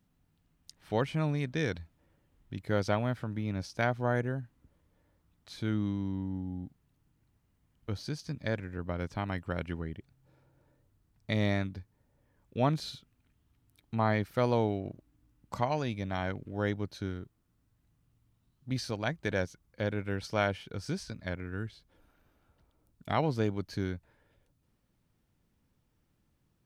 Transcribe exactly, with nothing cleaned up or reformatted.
Fortunately, it did, because I went from being a staff writer to assistant editor by the time I graduated. And once my fellow colleague and I were able to be selected as editor slash assistant editors, I was able to